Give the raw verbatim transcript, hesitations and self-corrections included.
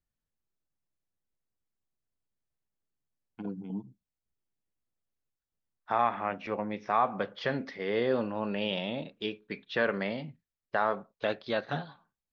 हम्म। हाँ हाँ, जो अमिताभ बच्चन थे उन्होंने एक पिक्चर में क्या क्या किया था।